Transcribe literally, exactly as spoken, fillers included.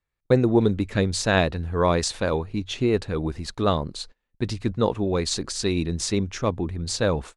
When the woman became sad and her eyes fell, he cheered her with his glance, but he could not always succeed and seemed troubled himself.